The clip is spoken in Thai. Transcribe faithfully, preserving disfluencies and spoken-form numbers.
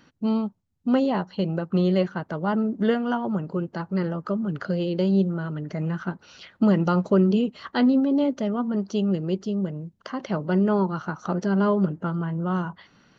อืมไม่อยากเห็นแบบนี้เลยค่ะแต่ว่าเรื่องเล่าเหมือนคุณตั๊กเนี่ยเราก็เหมือนเคยได้ยินมาเหมือนกันนะคะเหมือนบางคนที่อันนี้ไม่แน่ใจว่ามันจริงหรือไม่จริงเหมือนถ้าแถวบ้านนอกอะค่ะเขาจะเล่าเหมือนประมาณว่า